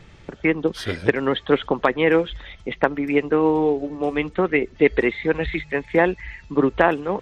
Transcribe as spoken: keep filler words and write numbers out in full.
Sí. Pero nuestros compañeros están viviendo un momento de, de presión existencial brutal, ¿no?